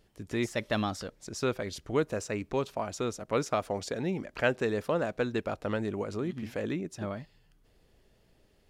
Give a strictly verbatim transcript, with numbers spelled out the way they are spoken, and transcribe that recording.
T'étais... Exactement ça. C'est ça. Fait que je dis, pourquoi tu n'essayes pas de faire ça? Ça n'a pas dit que ça va fonctionner, mais prends le téléphone, appelle le département des loisirs, mm-hmm. puis fais-le. Ah ouais.